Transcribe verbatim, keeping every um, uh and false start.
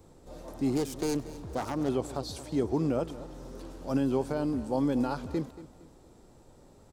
die hier stehen, da haben wir so fast vierhundert. Und insofern wollen wir nach dem